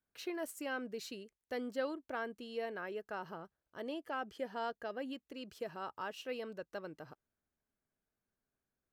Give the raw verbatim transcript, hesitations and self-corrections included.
दक्षिणस्यां दिशि तञ्जौर् प्रान्तीय नायकाः अनेकाभ्यः कवयित्रीभ्यः आश्रयं दत्तवन्तः।